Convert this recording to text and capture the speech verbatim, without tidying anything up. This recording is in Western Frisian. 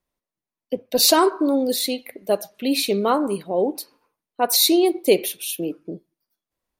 It passantenûndersyk dat de plysje moandei hold, hat tsien tips opsmiten.